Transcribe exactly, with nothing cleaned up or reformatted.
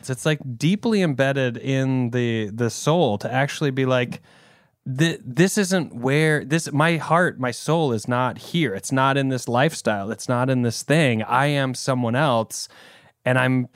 It's like deeply embedded in the the soul to actually be like, this isn't where this my heart, my soul is not here. It's not in this lifestyle. It's not in this thing. I am someone else, and I'm